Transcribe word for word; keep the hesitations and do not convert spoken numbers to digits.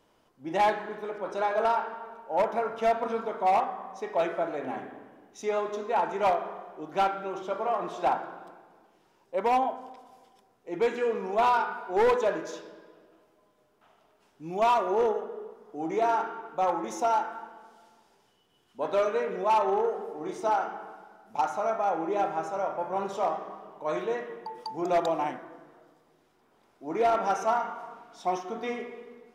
विधायक को पचरागला अ ठार क्ष पर्यंत क से कहि पारले नाही। सी होउछन्ते आजिर उद्घाटन उत्सव अंशदार एवं एबे जो नुआ ओ चली नुआ ओ ओडिया बा ओडिशा बदल रे नुआ ओ ओडिशा भाषार बा ओडिया भाषार अपभ्रंश कहले भूल हम ना। ओडिया भाषा संस्कृति